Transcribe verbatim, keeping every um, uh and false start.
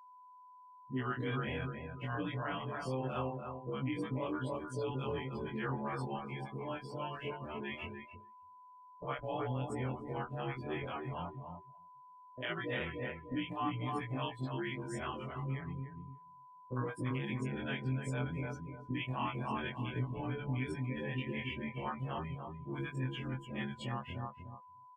You're a good man, Charlie Brown has sold out, but music lovers can still donate to the Darrell Griswold Music and Life Scholarship Foundation. By Paul Valencia with Clark County Today dot com. Every day, Beacon Music helps to create the sound of a community. From its beginnings in the nineteen seventies, Beacon has been a key component of music and education in Clark County, with its instruments and instruction.